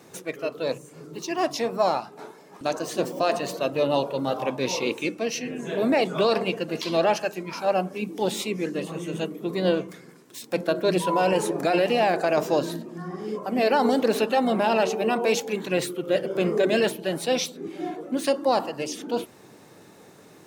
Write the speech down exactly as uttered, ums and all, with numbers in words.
spectatori. Deci era ceva. Dacă se face stadion, automat trebuie și echipă și lumea e dornică. Deci în oraș ca Timișoara e imposibil deci, să, să vină spectatorii, să mai ales galeria aia care a fost. Am eram mândru, stăteam în Meala și veneam pe aici printre studen- prin cămiile studențești. Nu se poate, deci toți